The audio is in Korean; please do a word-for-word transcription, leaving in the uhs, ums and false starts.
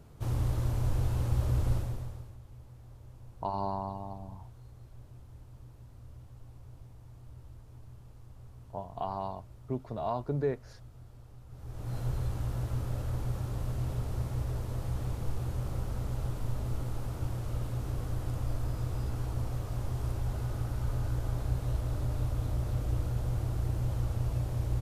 아, 어, 아, 그렇구나. 아, 근데,